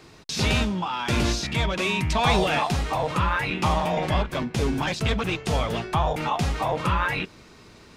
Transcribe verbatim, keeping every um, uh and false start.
See my Skibidi toilet. Oh, oh, oh, hi. Oh, welcome to my Skibidi toilet. Oh, oh, oh, hi.